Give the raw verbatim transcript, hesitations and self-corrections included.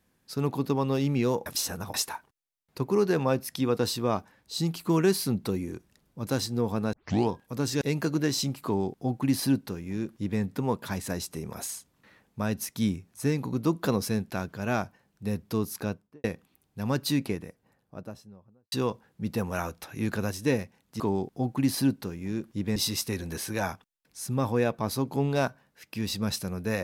その言葉の意味を知らなかった。ところで毎月私は新機構レッスンという私のお話を私が遠隔で新機構をお送りするというイベントも開催しています。毎月全国どっかのセンターからネットを使って生中継で私の話を見てもらうという形で実行をお送りするというイベントを実施しているんですが、スマホやパソコンが普及しましたので